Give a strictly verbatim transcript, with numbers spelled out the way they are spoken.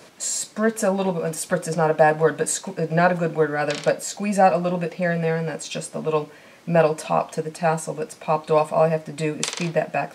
spritz a little bit, and spritz is not a bad word, but not a good word rather, but squeeze out a little bit here and there, and that's just the little metal top to the tassel that's popped off. All I have to do is feed that back